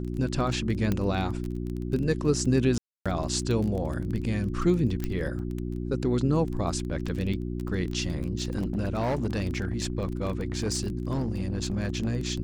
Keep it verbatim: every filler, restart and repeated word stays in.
Natasha began to laugh, but Nicholas knitted his brows still more and began proving to Pierre that there was no prospect of any great change, and that all the danger he spoke of existed only in his imagination.